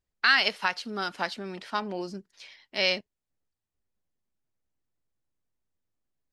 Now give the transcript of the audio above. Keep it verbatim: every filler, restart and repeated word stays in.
Ah, é Fátima. Fátima é muito famoso. É,